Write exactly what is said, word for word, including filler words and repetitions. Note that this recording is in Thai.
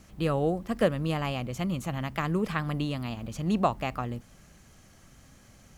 เดี๋ยวถ้าเกิดมันมีอะไรอ่ะเดี๋ยวฉันเห็นสถานการณ์ลู่ทางมันดียังไงอ่ะเดี๋ยวฉันรีบบอกแกก่อนเลย